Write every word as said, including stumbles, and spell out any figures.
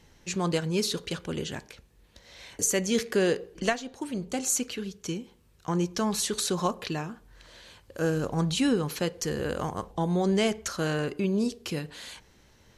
jugement dernier sur Pierre-Paul et Jacques. C'est-à-dire que là, j'éprouve une telle sécurité en étant sur ce roc-là, euh, en Dieu, en fait, euh, en, en mon être euh, unique.